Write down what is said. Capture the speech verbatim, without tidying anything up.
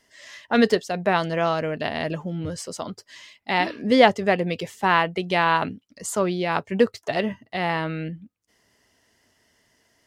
ja men typ så här bönrör eller, eller hummus och sånt. Eh, vi äter väldigt mycket färdiga sojaprodukter. Eh,